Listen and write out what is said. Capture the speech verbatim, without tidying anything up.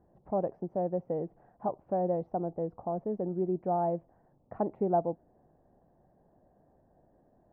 products and services help further some of those causes and really drive country level